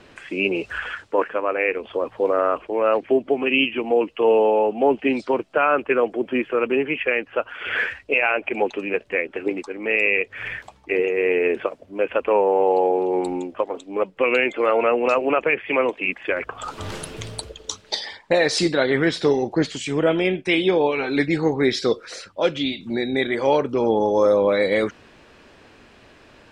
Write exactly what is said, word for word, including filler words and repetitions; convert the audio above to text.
Fini, Porca Valero, insomma fu, una, fu, una, fu un pomeriggio molto, molto importante da un punto di vista della beneficenza e anche molto divertente, quindi per me eh, insomma, è stato insomma, una, probabilmente una, una, una, una pessima notizia, ecco. Eh sì, Draghi, questo, questo sicuramente. Io le dico questo, oggi nel, nel ricordo è